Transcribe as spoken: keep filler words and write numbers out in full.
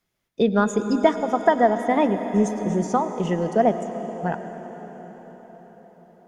Et ben, c'est hyper confortable d'avoir ces règles. Juste, je sens et je vais aux toilettes. Voilà.